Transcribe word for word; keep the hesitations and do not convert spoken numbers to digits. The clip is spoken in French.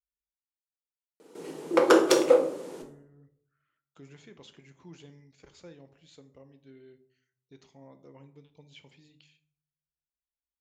que que je le fais parce que du coup, j'aime faire ça et en plus, ça me permet de d'être en d'avoir une bonne condition physique.